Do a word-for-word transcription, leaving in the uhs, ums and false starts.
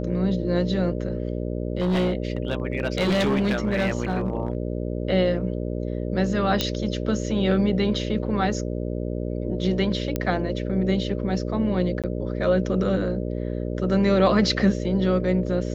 Não, não adianta. Ele, ele é muito engraçado. Ele é muito também, engraçado. É muito bom. É, mas eu acho que, tipo assim, eu me identifico mais de identificar, né? Tipo, eu me identifico mais com a Mônica, porque ela é toda, toda neurótica, assim, de organização.